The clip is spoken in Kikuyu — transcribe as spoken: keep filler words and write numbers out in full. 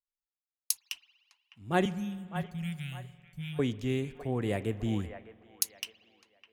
Marithi matũraga kwa ũingĩ kũrĩa Gĩthii.